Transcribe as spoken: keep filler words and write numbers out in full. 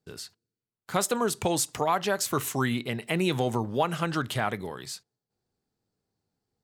Customers post projects for free in any of over one hundred categories.